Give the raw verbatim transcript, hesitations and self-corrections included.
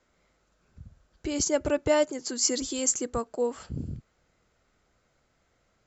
песня про пятницу сергей слепаков